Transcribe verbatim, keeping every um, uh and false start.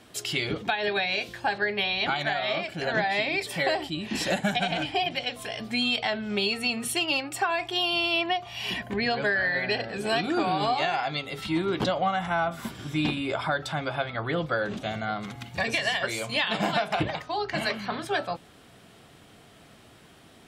It's cute. By the way, clever name, I know, right? Right? Parakeet. And it's the amazing singing, talking Real, Real Bird. Bird. Isn't that Ooh, cool? Yeah, I mean, if you don't want to have the hard time of having a real bird, then um, I get this. For you. Yeah, well, it's kind of cool because it comes with a